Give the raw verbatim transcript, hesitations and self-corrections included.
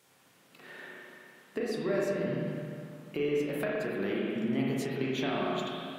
This resin is effectively negatively charged,